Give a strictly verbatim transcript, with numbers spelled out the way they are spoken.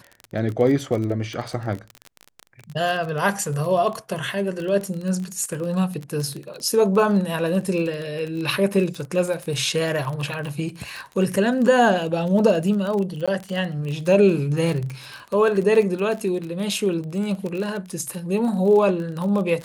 يعني كويس ولا مش احسن حاجة؟ ده بالعكس، ده هو اكتر حاجة دلوقتي الناس بتستخدمها في التسويق. سيبك بقى من اعلانات ال- الحاجات اللي بتتلزق في الشارع ومش عارف ايه، والكلام ده بقى موضة قديمة قوي دلوقتي، يعني مش ده اللي دارج. هو اللي دارج دلوقتي واللي ماشي والدنيا كلها بتستخدمه هو ان هم